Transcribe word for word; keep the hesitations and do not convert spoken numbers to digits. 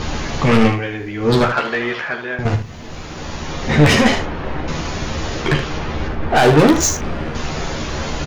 Con el nombre de Dios, bajarle y dejarle a... ¿Al dos?